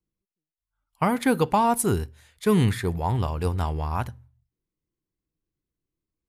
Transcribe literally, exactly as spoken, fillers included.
而这个八字正是王老六那娃的。